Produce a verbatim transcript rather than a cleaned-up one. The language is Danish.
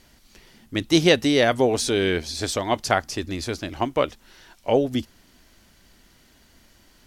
Men det her, det er vores øh, sæsonoptakt til den internationale håndbold, og vi